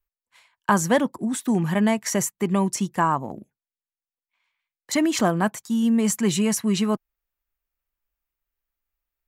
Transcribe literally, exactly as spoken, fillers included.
a zvedl k ústům hrnek se stydnoucí kávou. Přemýšlel nad tím, jestli žije svůj život